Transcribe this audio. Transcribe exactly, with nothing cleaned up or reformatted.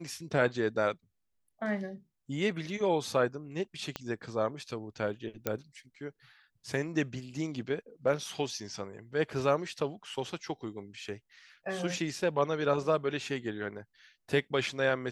hangisini tercih ederdim? Aynen. Yiyebiliyor olsaydım net bir şekilde kızarmış tavuğu tercih ederdim. Çünkü senin de bildiğin gibi ben sos insanıyım. Ve kızarmış tavuk sosa çok uygun bir şey. Evet. Sushi ise bana biraz daha böyle şey geliyor hani. Tek başına yenmesi